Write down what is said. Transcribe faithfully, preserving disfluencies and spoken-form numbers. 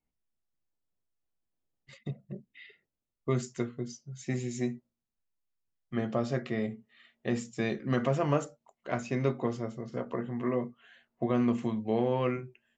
Justo, justo. Sí, sí, sí. Me pasa que, este, me pasa más haciendo cosas, o sea, por ejemplo, jugando fútbol,